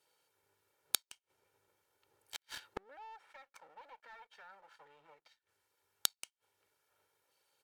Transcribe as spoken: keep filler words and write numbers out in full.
More circle when you carry triangle for your head.